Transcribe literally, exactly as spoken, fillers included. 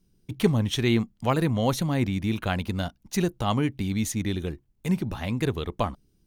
മിക്ക മനുഷ്യരെയും വളരെ മോശമായ രീതിയിൽ കാണിക്കുന്ന ചില തമിഴ് ടി.വി. സീരിയലുകൾ എനിക്ക് ഭയങ്കര വെറുപ്പാണ്.